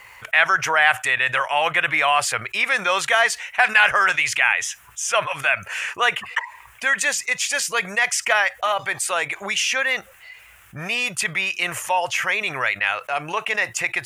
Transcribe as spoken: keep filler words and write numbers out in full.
ever drafted, and they're all going to be awesome. Even those guys have not heard of these guys. Some of them. Like, they're just, it's just like next guy up. It's like, we shouldn't need to be in fall training right now. I'm looking at tickets